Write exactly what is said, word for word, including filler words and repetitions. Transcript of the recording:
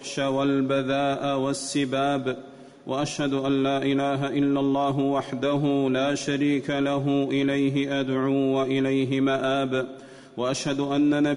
والبذاء والسباب، وأشهد أن لا إله إلا الله وحده لا شريك له إليه أدعو وإليه مآب، وأشهد أن